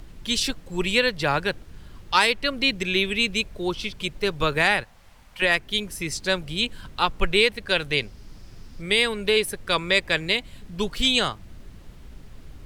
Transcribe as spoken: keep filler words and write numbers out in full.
किश courier जागत item दी delivery दी कोशश कीते बगैर ट्रैकिंग सिस्टम गी अपडेट करदे न। में उं'दे इस कम्मै कन्नै दुखी आं।